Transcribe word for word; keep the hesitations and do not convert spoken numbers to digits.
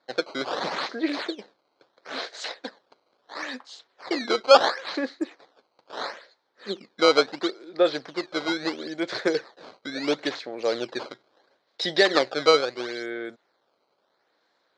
De pas. Non, bah, plutôt... non, j'ai plutôt une, une, autre... une autre question, genre une autre question. Qui gagne un combat de...